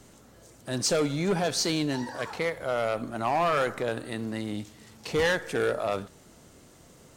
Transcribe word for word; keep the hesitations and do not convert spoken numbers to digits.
And so you have seen an, a, um, an arc uh, in the character of